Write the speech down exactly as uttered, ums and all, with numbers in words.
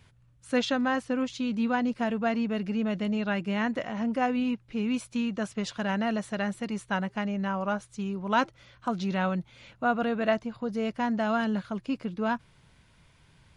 سێشەممە سەرۆکی دیوانی کاروباری بەرگری مەدەنی ڕایگەیاند هەنگاوی پێویستی دەستپێشخەرانە لە سەرانسەری ستانەکانی ناوەڕاستی وڵات هەڵگیراون و بەڕێوەبەراتی خۆجەیەکان داوایان لە خەڵکی کردووە